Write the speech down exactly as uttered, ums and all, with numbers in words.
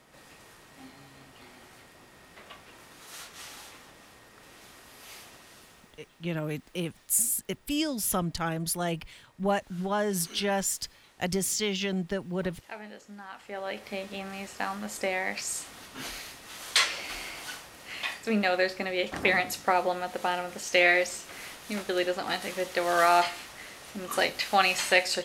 You know, it it's, it feels sometimes like what was just a decision that would have... Kevin does not feel like taking these down the stairs. So we know there's going to be a clearance problem at the bottom of the stairs. He really doesn't want to take the door off. And it's like twenty-six or